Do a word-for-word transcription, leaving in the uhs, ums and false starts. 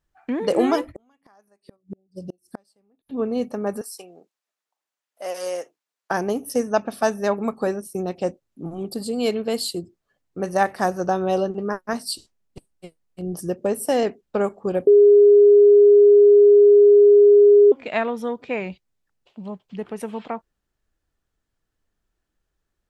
De- Uma, Uhum. uma casa que eu vi um dia desse que eu achei muito bonita, mas assim, é, ah, nem sei se dá pra fazer alguma coisa assim, né? Que é muito dinheiro investido. Mas é a casa da Melanie Martins. Depois você procura. O que- Ela usou o quê? Vou- depois eu vou procurar.